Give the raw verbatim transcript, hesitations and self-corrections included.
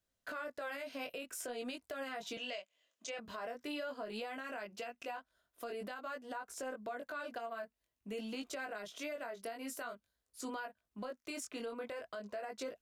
खाळ तळें हें एक सैमीक तळें आशिल्लें जें भारतीय हरियाणा राज्यांतल्या फरीदाबाद लागसार बडखाल गांवांत दिल्लीच्या राष्ट्रीय राजधानी सावन सुमार बत्तीस किलोमीटर अंतराचेर